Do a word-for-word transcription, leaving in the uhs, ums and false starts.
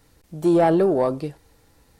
dialog